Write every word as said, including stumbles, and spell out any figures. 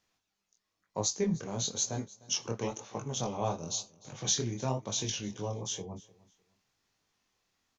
Els temples estan sobre plataformes elevades per facilitar el passeig ritual al seu entorn.